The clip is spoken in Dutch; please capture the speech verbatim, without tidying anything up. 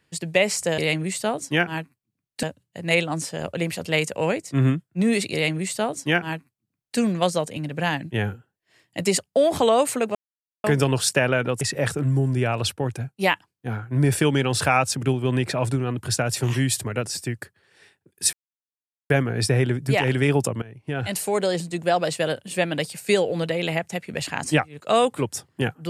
Dus de beste Irene Wüstad. Ja. Maar de Nederlandse Olympische atlete ooit. Mm-hmm. Nu is Irene Wüstad. Ja. Maar toen was dat Inge de Bruin. Ja. Het is ongelooflijk. Wat... Kun je dan nog stellen, dat is echt een mondiale sport, hè? Ja. Ja, veel meer dan schaatsen. Ik bedoel, ik wil niks afdoen aan de prestatie van Wüst. Maar dat is natuurlijk... Zwemmen is de hele, doet ja. de hele wereld aan mee. Ja. En het voordeel is natuurlijk wel bij zwemmen dat je veel onderdelen hebt. Heb je bij schaatsen ja. natuurlijk ook. Klopt. Ja.